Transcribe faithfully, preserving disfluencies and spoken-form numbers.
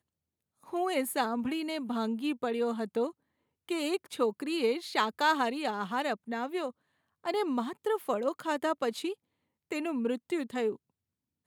હું એ સાંભળીને ભાંગી પડ્યો હતો કે એક છોકરીએ શાકાહારી આહાર અપનાવ્યો અને માત્ર ફળો ખાધા પછી તેનું મૃત્યુ થયું.